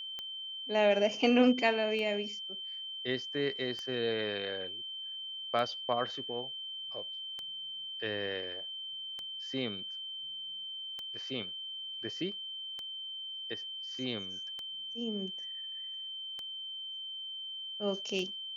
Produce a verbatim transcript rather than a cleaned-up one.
La verdad es que nunca lo había visto. Este es el past participle of eh, seemed. The seemed. The see es seemed. Seemed. Ok.